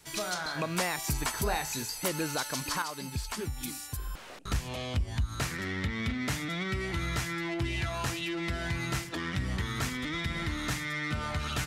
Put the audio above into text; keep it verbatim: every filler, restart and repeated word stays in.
Fine. My masters and classes, headers I compile and distribute.